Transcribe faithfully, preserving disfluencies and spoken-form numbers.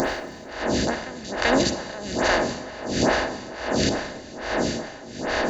конечно.